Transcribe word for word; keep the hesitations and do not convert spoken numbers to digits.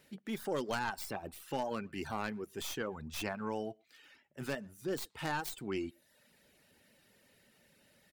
Before last, I'd fallen behind with the show in general, and then this past week,